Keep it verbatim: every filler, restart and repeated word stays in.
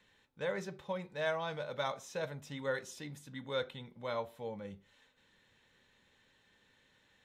There is a point there, I'm at about seventy, where it seems to be working well for me.